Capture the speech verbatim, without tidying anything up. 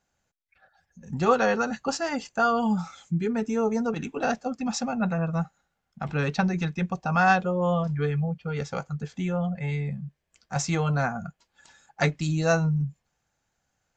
Yo, la verdad, las cosas he estado bien metido viendo películas estas últimas semanas, la verdad. Aprovechando que el tiempo está malo, llueve mucho y hace bastante frío, eh, ha sido una actividad.